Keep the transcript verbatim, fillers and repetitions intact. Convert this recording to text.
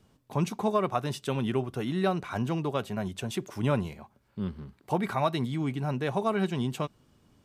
건축 허가를 받은 시점은 이로부터 일 년 반 정도가 지난 이천십구 년이에요. 음흠. 법이 강화된 이후이긴 한데 허가를 해준 인천